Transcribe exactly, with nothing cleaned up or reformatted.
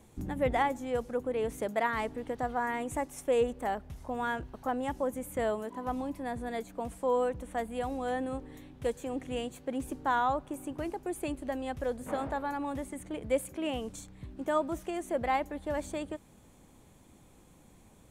Na verdade, eu procurei o Sebrae porque eu estava insatisfeita com a, com a minha posição. Eu estava muito na zona de conforto, fazia um ano que eu tinha um cliente principal, que cinquenta por cento da minha produção estava na mão desses, desse cliente. Então eu busquei o Sebrae porque eu achei que